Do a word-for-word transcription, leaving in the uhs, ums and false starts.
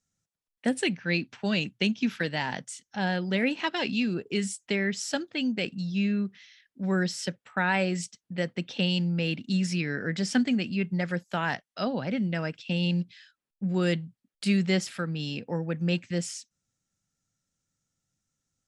That's a great point. Thank you for that. Uh, Larry, how about you? Is there something that you were surprised that the cane made easier, or just something that you'd never thought, oh, I didn't know a cane would do this for me or would make this